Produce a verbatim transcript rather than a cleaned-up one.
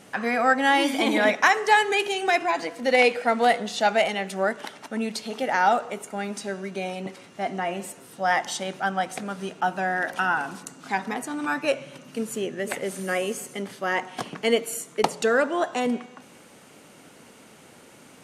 I'm very organized, and you're like, I'm done making my project for the day, crumble it and shove it in a drawer. When you take it out, it's going to regain that nice flat shape, unlike some of the other um, craft mats on the market. You can see this yes. is nice and flat, and it's it's durable, and